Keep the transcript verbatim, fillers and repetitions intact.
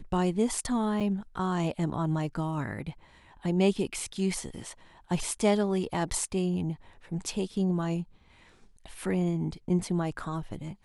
By this time, I am on my guard. I make excuses. I steadily abstain from taking my friend into my confidence.